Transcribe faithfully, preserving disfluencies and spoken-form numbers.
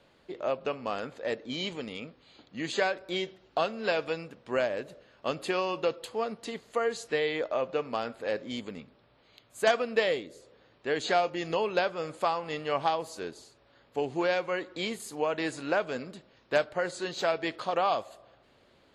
of the month at evening, you shall eat unleavened bread until the twenty-first day of the month at evening. Seven days there shall be no leaven found in your houses. For whoever eats what is leavened, that person shall be cut off